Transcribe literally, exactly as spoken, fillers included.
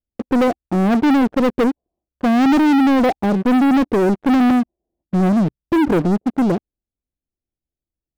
ആദ്യ മത്സരത്തിൽ കാമറൂണിനോട് അർജന്റീന തോൽക്കുമെന്ന് ഞാൻ ഒട്ടും പ്രതീക്ഷിച്ചില്ല.